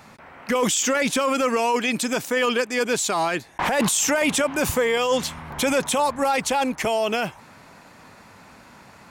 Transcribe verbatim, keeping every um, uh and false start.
Go straight over the road into the field at the other side. Head straight up the field to the top right-hand corner.